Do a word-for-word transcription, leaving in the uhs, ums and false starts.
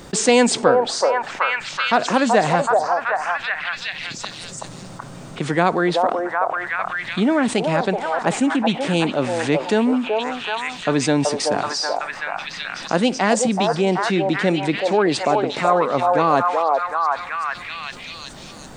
Sandspurs. How, how does that happen? He forgot where he's from. You know what I think happened? I think he became a victim of his own success. I think as he began to become victorious by the power of God,